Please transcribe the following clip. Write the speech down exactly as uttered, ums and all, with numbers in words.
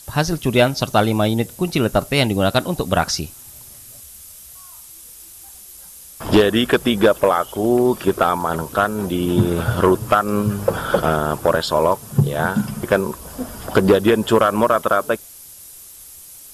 hasil curian serta lima unit kunci letter T yang digunakan untuk beraksi. Jadi ketiga pelaku kita amankan di rutan uh, Polres Solok ya. Kan kejadian curanmor rata-rata